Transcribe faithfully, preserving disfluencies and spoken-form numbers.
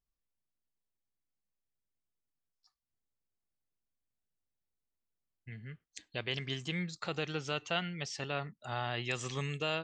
Hı hı. Ya benim bildiğim kadarıyla zaten mesela e, yazılımda